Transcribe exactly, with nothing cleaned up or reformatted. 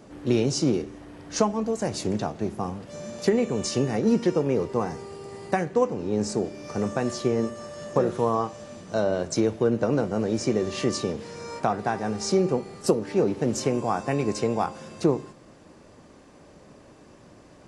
联系，双方都在寻找对方，其实那种情感一直都没有断，但是多种因素，可能搬迁，或者说呃结婚等等等等一系列的事情，导致大家呢心中总是有一份牵挂，但这个牵挂就